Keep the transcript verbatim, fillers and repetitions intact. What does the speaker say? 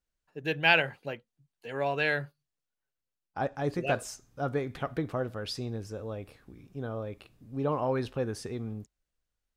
it didn't matter. Like they were all there. I, I think so that's, that's a big big part of our scene is that like we you know like we don't always play the same